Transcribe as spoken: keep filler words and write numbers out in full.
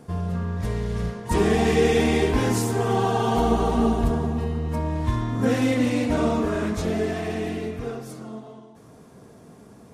David's throne, reigning over Jacob's home.